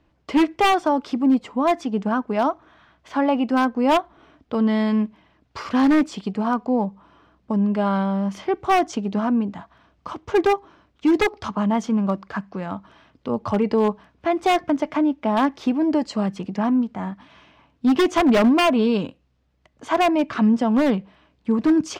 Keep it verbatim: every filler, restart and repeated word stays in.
들떠서 기분이 좋아지기도 하고요. 설레기도 하고요. 또는 불안해지기도 하고 뭔가 슬퍼지기도 합니다. 커플도 유독 더 많아지는 것 같고요. 또 거리도 반짝반짝하니까 기분도 좋아지기도 합니다. 이게 참 연말이 사람의 감정을 요동치게